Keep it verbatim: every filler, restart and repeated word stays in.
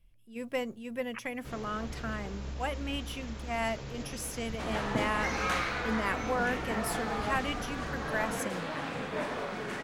you've been you've been a trainer for a long time. What made you get interested in that in that work, and sort of how did you progress in that?